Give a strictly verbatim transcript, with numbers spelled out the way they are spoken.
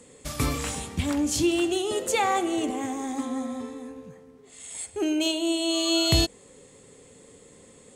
당신이 짱이란 네